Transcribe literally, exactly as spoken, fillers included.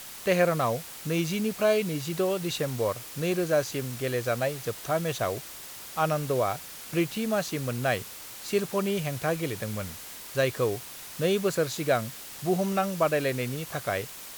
तेहरानाव नैजि निफ्राय नैजिद' दिसेम्बर नै रोजा सिम गेलेजानाय जोबथा मेचआव आनन्दआ ब्रैथि मासि मोन्नाय शिरभनि हेंथा गेलेदोंमोन, जायखौ नै बोसोर सिगां बुहुमनां बादायलायनायनि थाखाय